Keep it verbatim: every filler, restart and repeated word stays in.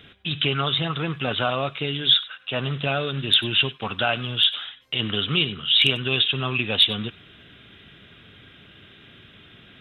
y que no se han reemplazado aquellos que han entrado en desuso por daños en los mismos, siendo esto una obligación de